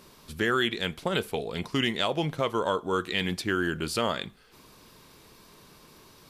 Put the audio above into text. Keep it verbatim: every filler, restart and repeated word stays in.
varied and plentiful, including album cover artwork and interior design.